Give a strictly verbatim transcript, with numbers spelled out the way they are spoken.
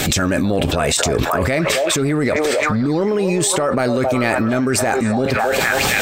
term it multiplies to. Okay, so here we go. Normally you start by looking at numbers that multiply.